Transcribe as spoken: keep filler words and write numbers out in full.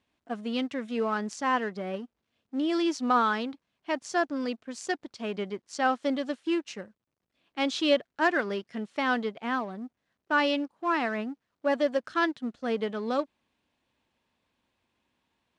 of the interview on Saturday, Neely's mind had suddenly precipitated itself into the future, and she had utterly confounded Alan by inquiring whether the contemplated elopement